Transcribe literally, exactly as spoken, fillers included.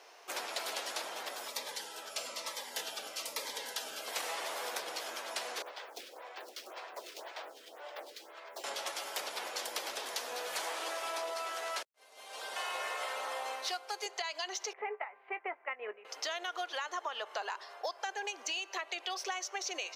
Satyajit diagnostic centre CT scan unit, Joynagar, Radha Ballabhtala. অত্যাধুনিক G thirty two slice মেশিনে